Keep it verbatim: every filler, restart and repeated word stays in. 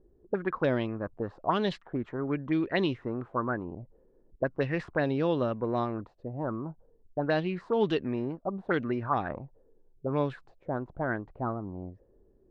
of declaring that this honest creature would do anything for money, that the Hispaniola belonged to him, and that he sold it me absurdly high, the most transparent calumnies.